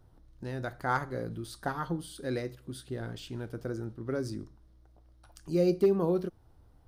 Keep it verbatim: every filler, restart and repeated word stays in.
né, da carga dos carros elétricos que a China está trazendo para o Brasil. E aí tem uma outra